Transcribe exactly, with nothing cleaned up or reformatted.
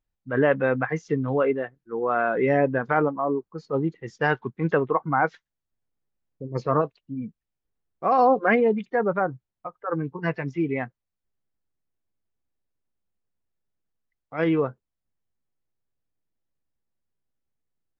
بلا ب- بحس ان هو ايه ده اللي هو يا ده فعلا. اه القصه دي تحسها كنت انت بتروح معاه في في مسارات كتير. اه اه ما هي دي كتابه فعلا اكتر من كونها تمثيل يعني. ايوه